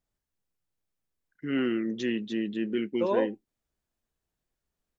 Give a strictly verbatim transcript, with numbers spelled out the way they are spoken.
हुँ, जी, जी, जी, बिल्कुल तो सही।